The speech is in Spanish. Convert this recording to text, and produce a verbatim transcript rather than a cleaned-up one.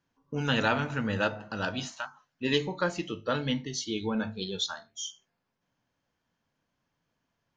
Una grave enfermedad a la vista le dejó casi totalmente ciego en aquellos años.